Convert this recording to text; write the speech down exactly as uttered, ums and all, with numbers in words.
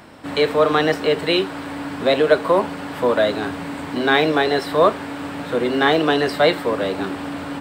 ए four minus ए three value रखो four आएगा, nine minus four sorry nine minus five four आएगा।